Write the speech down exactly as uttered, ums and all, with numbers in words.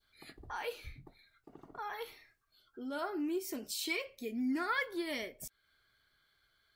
I, I love me some chicken nuggets.